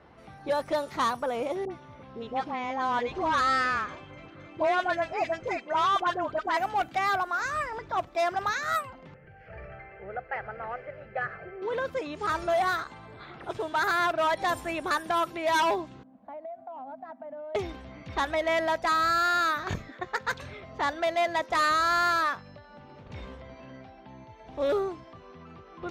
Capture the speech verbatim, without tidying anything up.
เยอะเครื่องค้างไปเลยมีกาแฟรอดีกว่าเพราะว่ามันจะเอกเป็นสิบรอบมาดูดกาแฟก็หมดแก้วแล้วมั้งมันจบเกมแล้วมั้งโอ้แล้วแปะมานอนกันอีกอ่ะอุ้ยแล้วสี่พันเลยอ่ะเอาทุนมาห้าร้อยจัดสี่พันดอกเดียวใครเล่นต่อก็จัดไปเลยฉันไม่เล่นแล้วจ้าฉันไม่เล่นแล้วจ้า